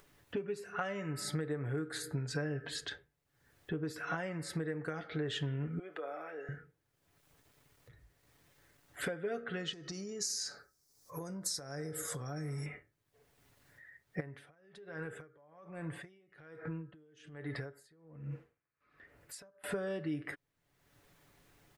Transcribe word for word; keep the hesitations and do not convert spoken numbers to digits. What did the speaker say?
Du bist eins mit dem höchsten Selbst. Du bist eins mit dem Göttlichen überall. Verwirkliche dies und sei frei. Entfalte deine verborgenen Fähigkeiten durch Meditation. Zapfe die